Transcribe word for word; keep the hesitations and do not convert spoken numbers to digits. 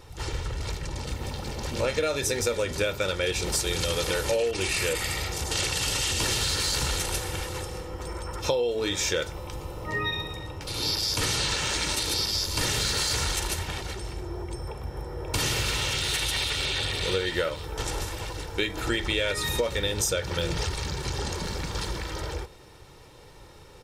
I like it how these things have, like, death animations, so you know that they're... Holy shit. Holy shit. Well, there you go. Big creepy-ass fucking insect man.